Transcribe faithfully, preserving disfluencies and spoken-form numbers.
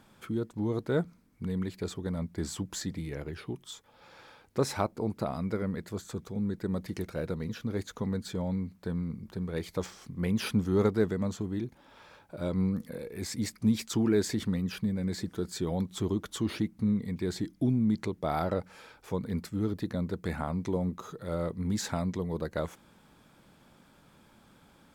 eingeführt wurde, nämlich der sogenannte subsidiäre Schutz. Das hat unter anderem etwas zu tun mit dem Artikel drei der Menschenrechtskonvention, dem, dem Recht auf Menschenwürde, wenn man so will. Ähm, es ist nicht zulässig, Menschen in eine Situation zurückzuschicken, in der sie unmittelbar von entwürdigender Behandlung, äh, Misshandlung oder gar